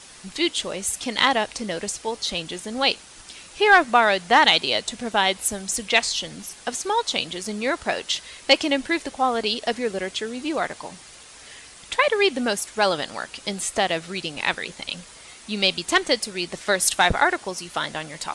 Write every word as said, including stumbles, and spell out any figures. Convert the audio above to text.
Food choice can add up to noticeable changes in weight. Here I've borrowed that idea to provide some suggestions of small changes in your approach that can improve the quality of your literature review article. Try to read the most relevant work instead of reading everything. You may be tempted to read the first five articles you find on your topic.